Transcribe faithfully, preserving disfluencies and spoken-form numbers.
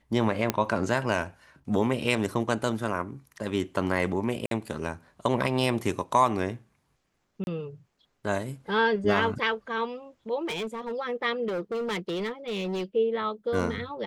Nhưng mà em có cảm giác là bố mẹ em thì không quan tâm cho lắm. Tại vì tầm này bố mẹ em kiểu là ông anh em thì có con rồi ấy. Ừ. Đấy. À, sao là sao không, bố mẹ sao không quan tâm được, nhưng mà chị nói nè, nhiều khi lo cơm ờ áo